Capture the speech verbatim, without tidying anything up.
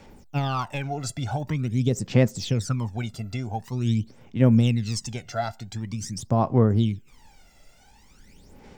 Uh, and we'll just be hoping that he gets a chance to show some of what he can do. Hopefully, you know, manages to get drafted to a decent spot where he